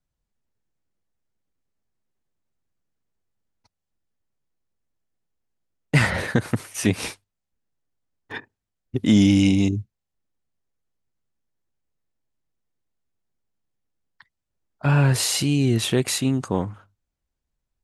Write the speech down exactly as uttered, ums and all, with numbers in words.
Sí. Y, ah, sí, Shrek cinco.